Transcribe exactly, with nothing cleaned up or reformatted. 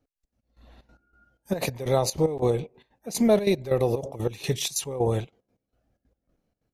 Ad k-d-rreɣ s wawal asmi ara yi-d-terreḍ uqbel kečč s wawal.